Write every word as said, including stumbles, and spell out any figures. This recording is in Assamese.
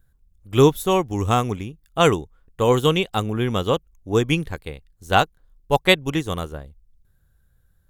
গ্লভছৰ বুঢ়া আঙুলি আৰু তৰ্জনী আঙুলিৰ মাজত ৱেবিং থাকে, যাক পকেট বুলি জনা যায়।